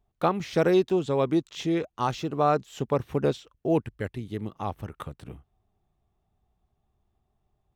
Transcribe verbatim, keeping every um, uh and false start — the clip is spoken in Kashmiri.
کٔمۍ شرائط و ضوابط چھِ آشِرواد سُپر فوٗڈس اوٹ پٮ۪ٹھ ییٚمہِ آفر خٲطرٕ؟